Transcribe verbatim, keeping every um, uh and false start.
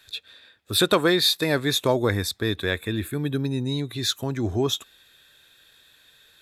Você talvez tenha visto algo a respeito, é aquele filme do menininho que esconde o rosto